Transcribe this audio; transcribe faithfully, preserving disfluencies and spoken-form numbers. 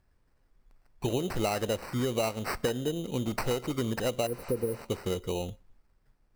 Grundlage dafür waren Spenden und die tätige Mitarbeit der Dorfbevölkerung.